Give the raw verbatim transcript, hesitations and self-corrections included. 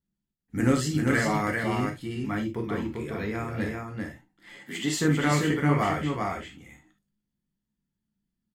Mnozí preláti mají potomky, ale já ne. Vždy jsem bral všechno vážně.